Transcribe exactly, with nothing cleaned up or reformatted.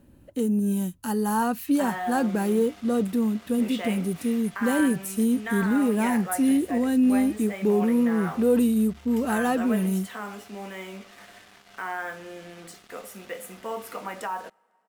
ènìyàn àlàáfíà lágbàáyé lọ́dún twenty twenty-three lẹ́yìn tí ìlú Iran tí wọ́n ní ìpòrúurú lórí ikú arábìnrin.